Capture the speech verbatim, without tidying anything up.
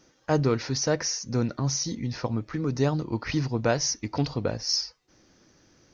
Adolphe Sax donne ainsi une forme plus moderne aux cuivres basse et contrebasse.